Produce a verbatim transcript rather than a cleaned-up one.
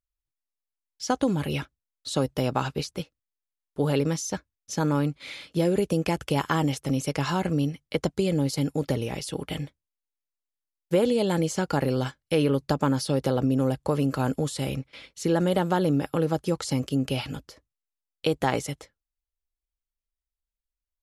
Satu-Maria, soittaja vahvisti. Puhelimessa, sanoin, ja yritin kätkeä äänestäni sekä harmin että pienoisen uteliaisuuden. Veljelläni Sakarilla ei ollut tapana soitella minulle kovinkaan usein, sillä meidän välimme olivat jokseenkin kehnot. Etäiset.